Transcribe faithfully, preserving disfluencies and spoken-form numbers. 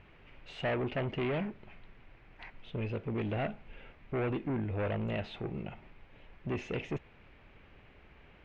sabeltandten, som vi ser på bilden här, och de ullhåriga näshornen. Disse